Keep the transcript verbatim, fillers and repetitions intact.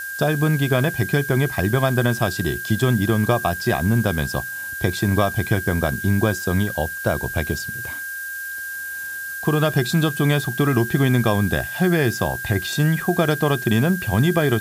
짧은 기간에 백혈병이 발병한다는 사실이 기존 이론과 맞지 않는다면서 백신과 백혈병 간 인과성이 없다고 밝혔습니다. 코로나 백신 접종의 속도를 높이고 있는 가운데 해외에서 백신 효과를 떨어뜨리는 변이 바이러스